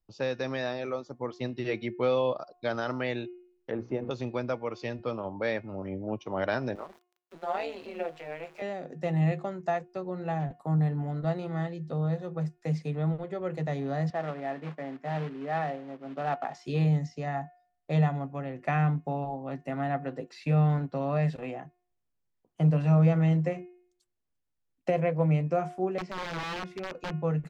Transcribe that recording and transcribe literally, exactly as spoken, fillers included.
C D T me dan el once por ciento y aquí puedo ganarme el, el ciento cincuenta por ciento, no, hombre, es muy, mucho más grande, ¿no? No, y, y lo chévere es que tener el contacto con, la, con el mundo animal y todo eso, pues te sirve mucho porque te ayuda a desarrollar diferentes habilidades, de pronto la paciencia, el amor por el campo, el tema de la protección, todo eso ya. Entonces, obviamente, te recomiendo a full ese negocio. ¿Y por